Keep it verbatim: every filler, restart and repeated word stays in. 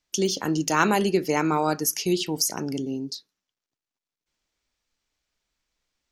an die damalige Wehrmauer des Kirchhofs angelehnt.